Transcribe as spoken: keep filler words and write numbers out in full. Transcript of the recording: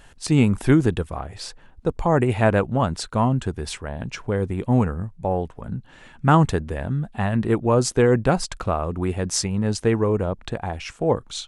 Seeing through the device, the party had at once gone to this ranch where the owner, Baldwin, mounted them, and it was their dust cloud we had seen as they rode up to Ash Forks.